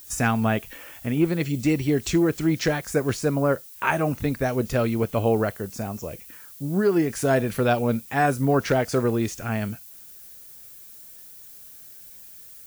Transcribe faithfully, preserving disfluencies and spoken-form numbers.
sound like. And even if you did hear two or three tracks that were similar, I don't think that would tell you what the whole record sounds like. Really excited for that one. As more tracks are released, I am